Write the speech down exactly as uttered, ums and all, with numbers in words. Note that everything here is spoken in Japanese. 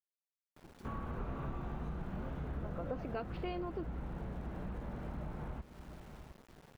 なんか私学生の時